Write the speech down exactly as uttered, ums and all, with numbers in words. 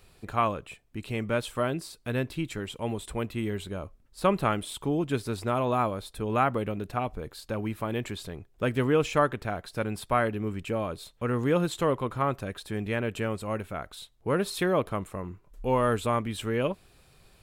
in college, became best friends, and then teachers almost twenty years ago. Sometimes school just does not allow us to elaborate on the topics that we find interesting, like the real shark attacks that inspired the movie Jaws, or the real historical context to Indiana Jones artifacts. Where does cereal come from? Or are zombies real?